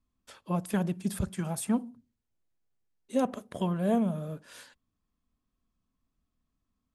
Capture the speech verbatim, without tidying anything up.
On va te faire des petites facturations. Il n'y a pas de problème. euh,